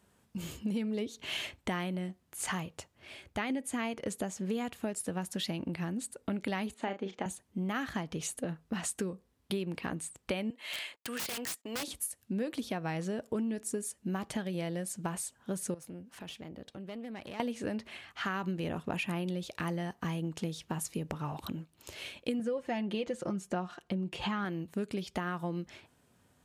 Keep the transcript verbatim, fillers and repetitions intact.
nämlich deine Zeit. Deine Zeit ist das Wertvollste, was du schenken kannst und gleichzeitig das Nachhaltigste, was du geben kannst. Denn du schenkst nichts, möglicherweise unnützes, Materielles, was Ressourcen verschwendet. Und wenn wir mal ehrlich sind, haben wir doch wahrscheinlich alle eigentlich, was wir brauchen. Insofern geht es uns doch im Kern wirklich darum,